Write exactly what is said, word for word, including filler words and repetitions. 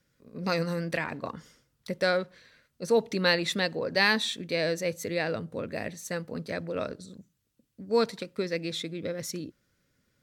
nagyon-nagyon drága. Tehát a, az optimális megoldás, ugye az egyszerű állampolgár szempontjából az volt, hogyha közegészségügybe veszi